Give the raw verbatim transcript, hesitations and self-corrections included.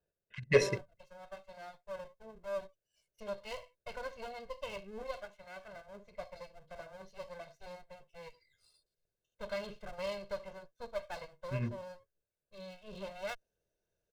Sí. Pero que son apasionados por el fútbol, sino que he conocido gente que es muy apasionada con la música, que les gusta la música, que la sienten, que tocan instrumentos, que son súper talentosos mm. y, y genial.